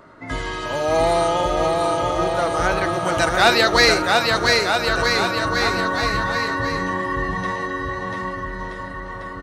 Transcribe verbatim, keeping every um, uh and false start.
Oh, puta madre, como el de Arcadia, güey. Arcadia, güey. Arcadia, güey. Arcadia, güey.